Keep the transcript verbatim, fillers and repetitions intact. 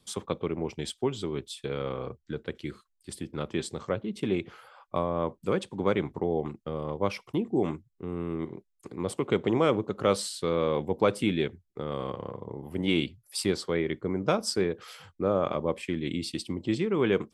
которые можно использовать для таких действительно ответственных родителей. Давайте поговорим про вашу книгу. Насколько я понимаю, вы как раз воплотили в ней все свои рекомендации, да, обобщили и систематизировали.